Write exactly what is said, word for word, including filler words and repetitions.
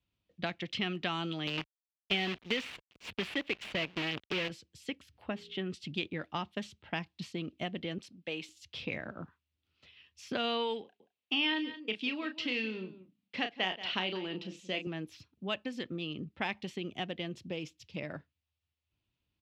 Doctor Tim Donnelly. And this specific segment is six questions to get your office practicing evidence-based care. So, Anne, if you were to cut that title into segments, what does it mean, practicing evidence-based care?